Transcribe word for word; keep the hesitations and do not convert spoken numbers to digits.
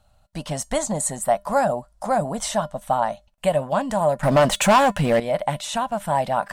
Because businesses that grow, grow with Shopify. Get a one dollar per month trial period at shopify dot